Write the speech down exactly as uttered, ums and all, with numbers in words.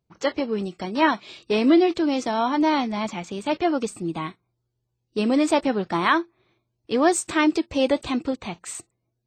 복잡해 보이니까요. 예문을 통해서 하나하나 자세히 살펴보겠습니다. 예문을 살펴볼까요? It was time to pay the temple tax.